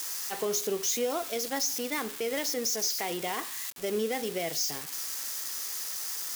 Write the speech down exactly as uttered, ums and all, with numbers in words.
La construcció és bastida amb pedra sense escairar de mida diversa.